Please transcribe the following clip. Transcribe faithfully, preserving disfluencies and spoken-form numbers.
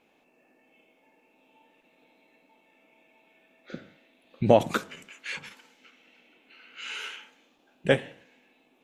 หมอกได้